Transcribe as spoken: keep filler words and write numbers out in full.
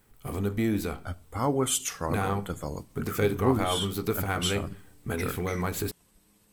of an abuser. A power struggle now, developed with the photograph albums of the family, many from when my sister